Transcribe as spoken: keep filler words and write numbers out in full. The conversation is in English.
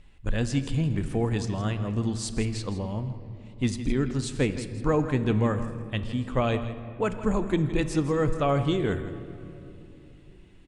But as he came before his line a little space along, his beardless face broke into mirth, and he cried, "What broken bits of earth are here?"